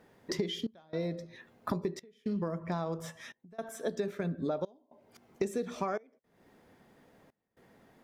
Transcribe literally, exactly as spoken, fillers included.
competition diet, competition workouts, that's a different level. Is it hard?